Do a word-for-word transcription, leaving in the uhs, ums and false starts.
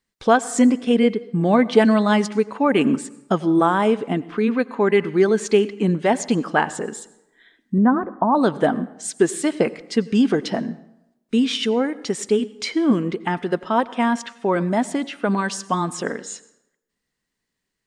plus syndicated, more generalized recordings of live and pre-recorded real estate investing classes, not all of them specific to Beaverton. Be sure to stay tuned after the podcast for a message from our sponsors.